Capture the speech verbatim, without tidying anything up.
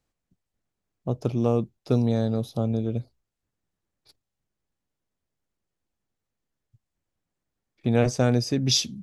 Hatırladım yani o sahneleri. Final sahnesi bir, ş-